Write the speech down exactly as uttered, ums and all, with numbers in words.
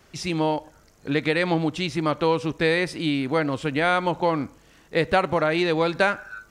Le queremos muchísimo a todos ustedes y bueno, soñábamos con estar por ahí de vuelta.